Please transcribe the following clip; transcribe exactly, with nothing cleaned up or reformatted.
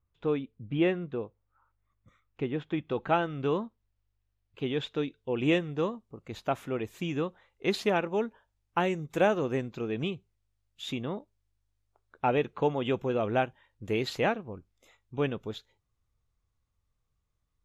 estoy viendo, que yo estoy tocando, que yo estoy oliendo, porque está florecido, ese árbol ha entrado dentro de mí. Si no, a ver cómo yo puedo hablar de ese árbol. Bueno, pues